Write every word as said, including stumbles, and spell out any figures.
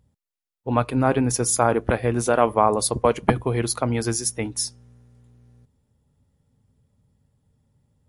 O maquinário necessário para realizar a vala só pode percorrer os caminhos existentes.